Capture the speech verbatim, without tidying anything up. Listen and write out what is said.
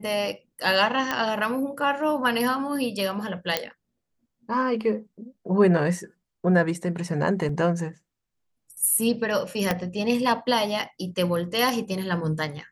De agarras, agarramos un carro, manejamos y llegamos a la playa. Ay, qué bueno, es una vista impresionante entonces. Sí, pero fíjate, tienes la playa y te volteas y tienes la montaña.